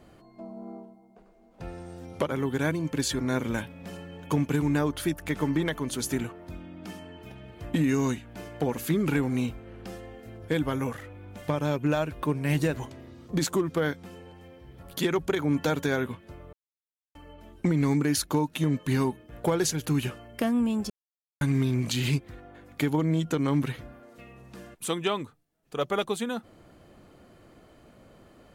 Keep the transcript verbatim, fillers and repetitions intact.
Para lograr impresionarla, compré un outfit que combina con su estilo. Y hoy, por fin reuní el valor para hablar con ella. Disculpa, quiero preguntarte algo. Mi nombre es Ko Kyung-pyo. ¿Cuál es el tuyo? Kang Min-ji. Kang Min-ji. Qué bonito nombre. Song Jong, ¿trape la cocina?